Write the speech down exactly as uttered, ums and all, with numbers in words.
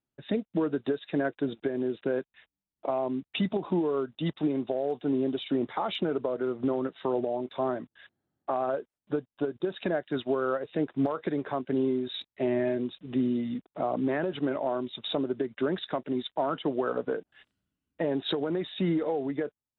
I think where the disconnect has been is that um, people who are deeply involved in the industry and passionate about it have known it for a long time. Uh, the, the disconnect is where I think marketing companies and the uh, management arms of some of the big drinks companies aren't aware of it. And so when they see, oh, we get